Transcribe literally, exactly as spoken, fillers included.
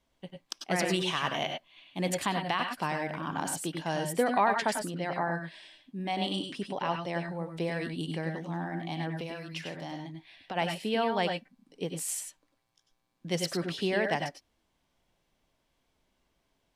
as right. we had it. And it's, it's kind of backfired on us because there are, trust me, there are many people out there who are very eager to learn and are very driven. But I feel like it's this group here that's